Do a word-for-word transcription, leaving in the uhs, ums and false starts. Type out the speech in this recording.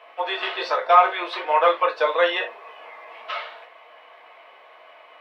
मोदी जी की सरकार भी उसी मॉडल पर चल रही है।